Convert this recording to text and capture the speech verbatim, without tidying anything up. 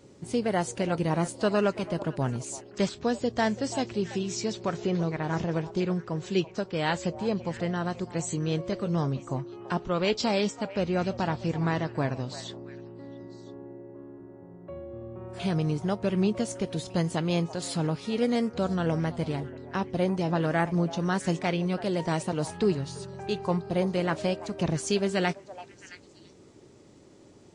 Si verás que lograrás todo lo que te propones. Después de tantos sacrificios por fin lograrás revertir un conflicto que hace tiempo frenaba tu crecimiento económico. Aprovecha este periodo para firmar acuerdos. Géminis, no permitas que tus pensamientos solo giren en torno a lo material. Aprende a valorar mucho más el cariño que le das a los tuyos, y comprende el afecto que recibes de la